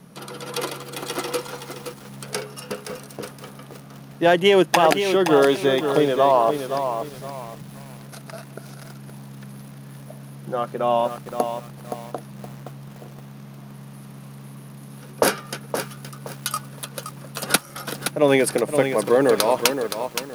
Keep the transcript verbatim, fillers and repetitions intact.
The idea with powdered sugar is they clean it off. Clean it off. Knock it off. Knock it off. I don't think it's going to affect my burner at all.